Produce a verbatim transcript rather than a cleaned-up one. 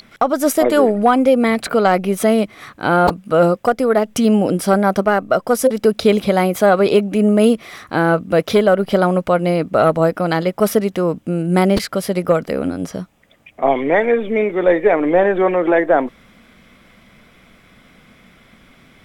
अब जस्तै त्यो वान डे म्याचको लागि चाहिँ कतिवटा टिम हुन्छन् अथवा कसरी त्यो खेल खेलाइन्छ? अब एक दिनमै खेलहरू खेलाउनु पर्ने भएको हुनाले कसरी त्यो म्यानेज कसरी गर्दै हुनुहुन्छ? म्यानेजमेन्टको लागि चाहिँ हाम्रो म्यानेज गर्नुको लागि त हाम्रो